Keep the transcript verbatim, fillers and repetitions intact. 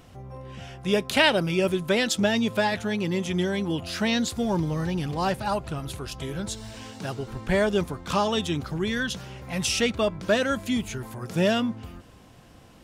The Academy of Advanced Manufacturing and Engineering will transform learning and life outcomes for students that will prepare them for college and careers and shape a better future for them